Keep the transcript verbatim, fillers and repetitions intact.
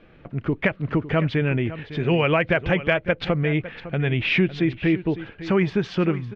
Captain Cook. Captain Cook comes in and he says, oh, I like that, take that, that's for me. And then he shoots these people. So he's this sort of